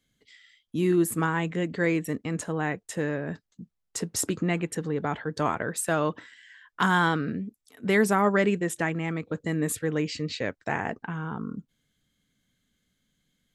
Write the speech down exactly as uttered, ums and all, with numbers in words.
use my good grades and intellect to, to speak negatively about her daughter. So um, there's already this dynamic within this relationship that um,